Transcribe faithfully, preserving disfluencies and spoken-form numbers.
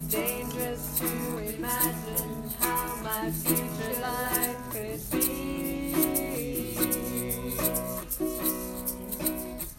Dangerous to imagine how my future life could be.